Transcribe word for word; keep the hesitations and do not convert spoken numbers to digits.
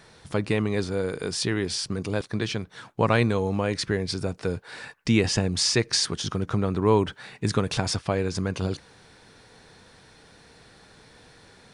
Fight gaming is a, a serious mental health condition. What I know, my experience, is that the D S M six, which is going to come down the road, is going to classify it as a mental health